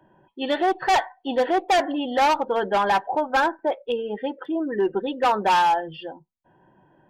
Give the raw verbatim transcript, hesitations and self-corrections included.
Il, rétra- il rétablit l'ordre dans la province et réprime le brigandage.